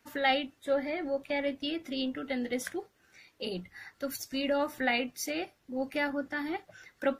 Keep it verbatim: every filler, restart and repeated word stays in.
Light जो है वो क्या रहती है, three into ten raise to eight. तो स्पीड ऑफ लाइट से वो क्या होता है,